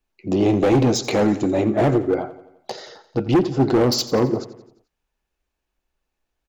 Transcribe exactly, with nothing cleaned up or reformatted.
The invaders carried the name everywhere. The beautiful girl spoke of